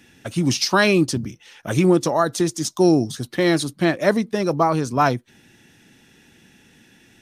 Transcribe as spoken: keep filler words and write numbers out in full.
Like he was trained to be. Like he went to artistic schools. His parents was parents. Everything about his life